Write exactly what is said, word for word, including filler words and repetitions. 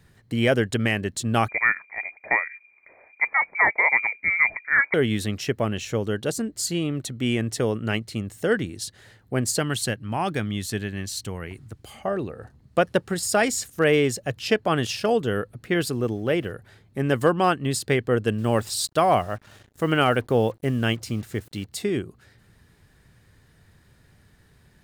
The other demanded to knock using Chip on His Shoulder doesn't seem to be until nineteen thirties, when Somerset Maugham used it in his story, The Parlor. But the precise phrase, a chip on his shoulder, appears a little later in the Vermont newspaper The North Star from an article in nineteen fifty-two.